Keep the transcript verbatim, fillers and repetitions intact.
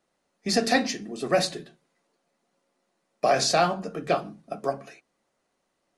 His attention was arrested by a sound that began abruptly.